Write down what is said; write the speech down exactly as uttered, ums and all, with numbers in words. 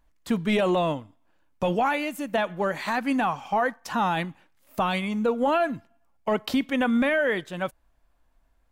to be alone. But why is it that we're having a hard time finding the one or keeping a marriage and a